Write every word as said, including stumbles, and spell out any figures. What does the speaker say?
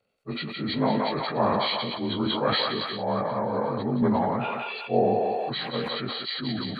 which is not a class that was requested by our alumni or prospective students.